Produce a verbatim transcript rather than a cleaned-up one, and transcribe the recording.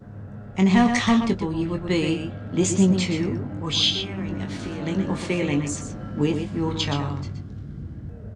and how comfortable you would be listening to or sharing a feeling or feelings with your child.